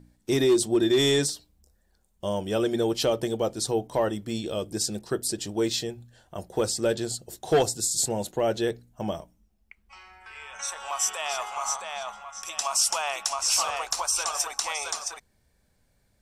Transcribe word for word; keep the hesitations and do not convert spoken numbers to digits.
it is what it is. Um, y'all let me know what y'all think about this whole Cardi B, uh, this in the Crip situation. I'm Quest Legends. Of course, this is the Slums Project. I'm out. Yeah, check my style, my style, peek my swag, my swag, Quest Legends to the game.